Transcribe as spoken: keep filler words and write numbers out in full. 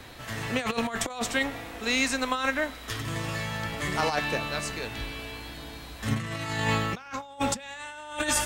Let me have a little more twelve string, please, in the monitor. I like that. That's good.